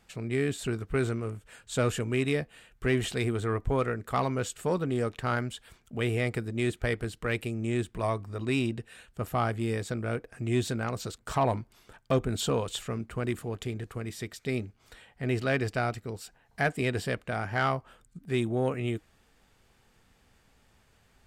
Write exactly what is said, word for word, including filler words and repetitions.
news through the prism of social media. Previously, he was a reporter and columnist for the New York Times, where he anchored the newspaper's breaking news blog, The Lead, for five years and wrote a news analysis column, Open Source, from twenty fourteen to twenty sixteen. And his latest articles at The Intercept are how the war in Ukraine